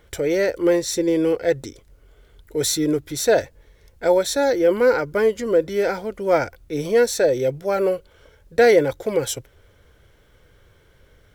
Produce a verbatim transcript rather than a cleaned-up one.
tɔyɛ mansini no adi. Osi no pise ɛwɔ sɛ yɛma aban dwumadie ahodoɔ a ehia sɛ yɛboa no da yɛn akoma so.